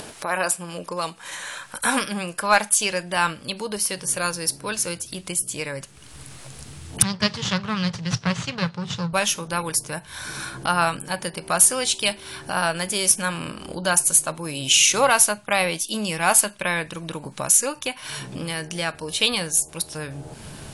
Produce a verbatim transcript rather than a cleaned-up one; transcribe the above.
по разным углам квартиры, да, и буду все это сразу использовать и тестировать. Катюша, огромное тебе спасибо, я получила большое удовольствие а, от этой посылочки. А, надеюсь, нам удастся с тобой еще раз отправить и не раз отправить друг другу посылки для получения просто